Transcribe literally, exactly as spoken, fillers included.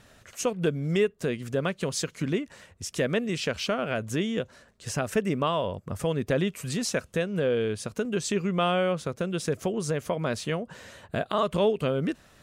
toutes sortes de mythes, évidemment, qui ont circulé, ce qui amène les chercheurs à dire que ça a fait des morts. Enfin, on est allé étudier certaines, euh, certaines de ces rumeurs, certaines de ces fausses informations, euh, entre autres, un mythe